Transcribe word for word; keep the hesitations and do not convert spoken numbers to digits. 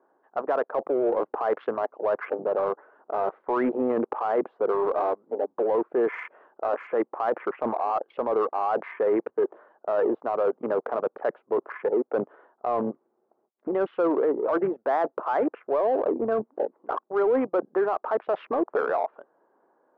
I've got a couple of pipes in my collection that are uh, freehand pipes that are uh, you know blowfish uh, shaped pipes or some odd, some other odd shape that uh, is not a you know kind of a textbook shape. And um, you know, so are these bad pipes? Well, you know, not really, but they're not pipes I smoke very often.